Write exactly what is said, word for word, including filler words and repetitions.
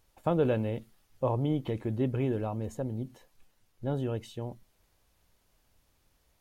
Fin de l'année, hormis quelques débris de l'armée samnite, l'insurrection